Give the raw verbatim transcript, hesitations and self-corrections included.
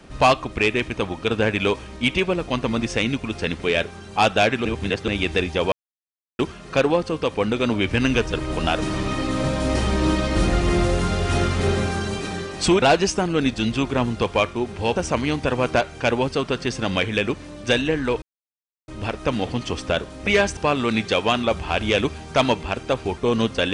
పాక్ ప్రేరేపిత ఉగ్రదాడిలో ఇటీవల కొంతమంది సైనికులు చనిపోయారు. ఆ దాడిలో ఇద్దరి జవాన్లు కర్వా చౌత పండుగను విభిన్నంగా జరుపుకున్నారు. రాజస్థాన్లోని జుంజు గ్రామంతో పాటు భోగ సమయం తర్వాత కర్వా చౌత చేసిన మహిళలు జల్లెల్లో భర్త మొహం చూస్తారు. రియాస్పాల్లోని జవాన్ల భార్యలు తమ భర్త ఫోటోను జల్లె